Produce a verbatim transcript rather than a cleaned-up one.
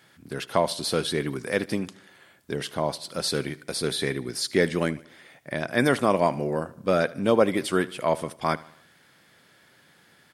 There's costs associated with editing. There's costs associated with scheduling. And there's not a lot more, but nobody gets rich off of podcast.